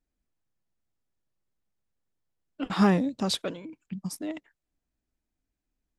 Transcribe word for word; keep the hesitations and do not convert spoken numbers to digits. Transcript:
はい、確かにありますね。